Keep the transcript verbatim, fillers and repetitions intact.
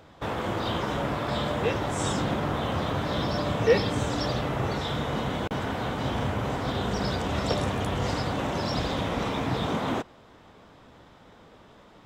It's, it's,